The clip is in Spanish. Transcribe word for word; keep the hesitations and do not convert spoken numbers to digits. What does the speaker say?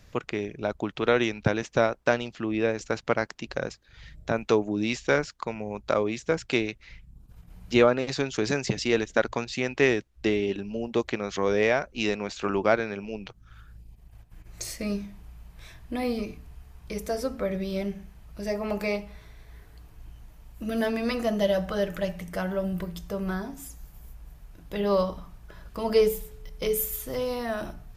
porque la cultura oriental está tan influida de estas prácticas, tanto budistas como taoístas, que llevan eso en su esencia, sí, el estar consciente de- del mundo que nos rodea y de nuestro lugar en el mundo. Sí. No, y está súper bien. O sea, como que, bueno, a mí me encantaría poder practicarlo un poquito más, pero como que es, es eh,